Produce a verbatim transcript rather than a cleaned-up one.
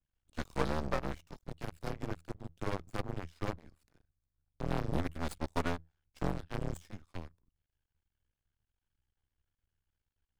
که خودم براش تخم کفتر گرفته بود تا زبانش را بیفته. اونم نمیتونست بخوره چون هنوز شیرخوار بود.